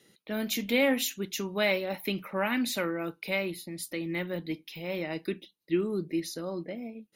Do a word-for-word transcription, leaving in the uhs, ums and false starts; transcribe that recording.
Don't you dare switch away. I think crimes are okay since they never decay. I could do this all day.